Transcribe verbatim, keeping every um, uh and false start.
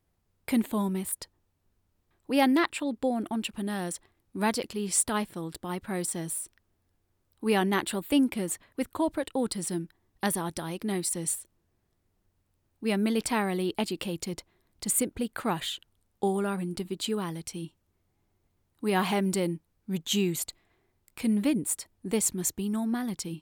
Conformist. We are natural-born entrepreneurs, radically stifled by process. We are natural thinkers with corporate autism as our diagnosis. We are militarily educated to simply crush all our individuality. We are hemmed in, reduced, convinced this must be normality.